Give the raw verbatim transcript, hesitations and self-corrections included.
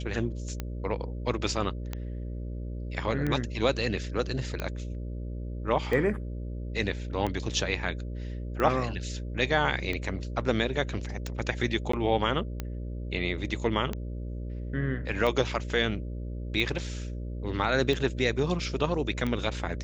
شغال قرب سنه. يعني هو الواد مم. الواد انف الواد انف في الاكل، راح انف انف اللي هو ما بياكلش اي حاجه، راح اه انف رجع. يعني كان قبل ما يرجع كان في حته فاتح فيديو كول وهو معانا، يعني فيديو كول معانا. مم. الراجل حرفيا بيغرف والمعلقه اللي بيغرف بيها بيهرش في ظهره وبيكمل غرف عادي.